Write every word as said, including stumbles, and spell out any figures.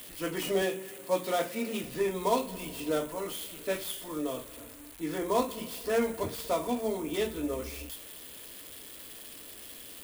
żebyśmy potrafili wymodlić dla Polski tę wspólnotę i wymodlić tę podstawową jedność